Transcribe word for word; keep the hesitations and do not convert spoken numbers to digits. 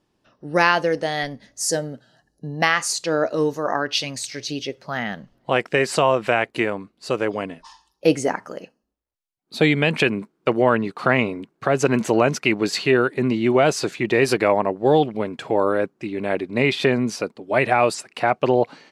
rather than some master overarching strategic plan. Like they saw a vacuum, so they went in. Exactly. So you mentioned the war in Ukraine. President Zelensky was here in the U S a few days ago on a whirlwind tour at the United Nations, at the White House, the Capitol.